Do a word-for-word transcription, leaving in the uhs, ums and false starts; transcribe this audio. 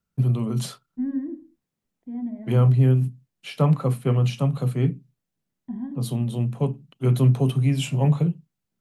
wenn du willst. Mhm. Gerne, ja. Wir haben hier einen Stammcafé, wir haben ein Stammcafé. Aha. Das ist so ein, so ein Port, gehört so einem portugiesischen Onkel.